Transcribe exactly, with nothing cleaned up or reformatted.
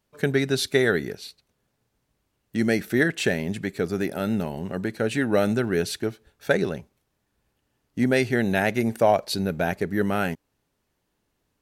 can be the scariest. You may fear change because of the unknown or because you run the risk of failing. You may hear nagging thoughts in the back of your mind.